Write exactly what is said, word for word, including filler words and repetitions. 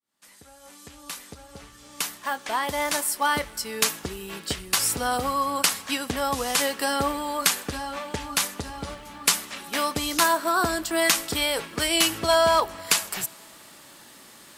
I bite and I swipe to lead you slow. You've nowhere to go. Go, go. You'll be my hundredth killing blow.